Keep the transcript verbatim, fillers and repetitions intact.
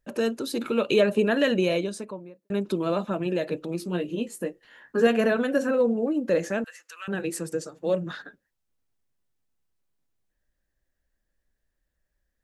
parte de tu círculo y al final del día ellos se convierten en tu nueva familia que tú mismo elegiste. O sea que realmente es algo muy interesante si tú lo analizas de esa forma.